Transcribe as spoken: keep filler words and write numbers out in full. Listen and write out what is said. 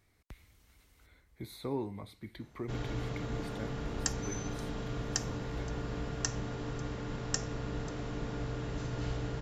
His soul must be too primitive to understand these things.